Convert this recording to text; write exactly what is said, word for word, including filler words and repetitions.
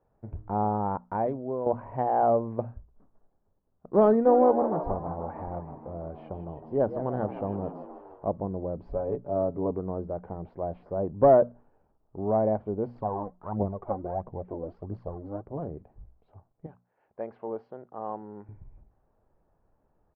Uh, I will have. Well, you know what? What am I talking about? I will have uh, show notes. Yes, I'm gonna have show notes up on the website, uh, deliberate noise dot com slash site. But right after this song, I'm gonna come back with a list of the songs I played. So yeah, thanks for listening. Um.